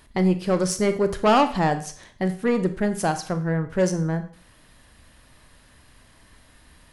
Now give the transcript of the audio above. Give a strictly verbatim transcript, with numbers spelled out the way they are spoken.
And he killed a snake with twelve heads and freed the princess from her imprisonment.